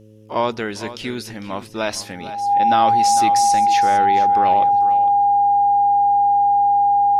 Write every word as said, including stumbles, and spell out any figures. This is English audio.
Others accused him of blasphemy, and now he seeks sanctuary abroad.